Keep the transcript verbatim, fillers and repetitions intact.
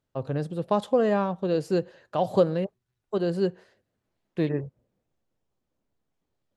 哦，可能是不是发错了呀，或者是搞混了呀，或者是对对。